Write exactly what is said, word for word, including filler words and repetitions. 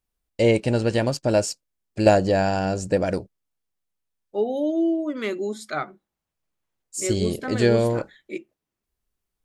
Eh, que nos vayamos para las playas de Barú. Uy, me gusta, me Sí, gusta, me gusta. yo,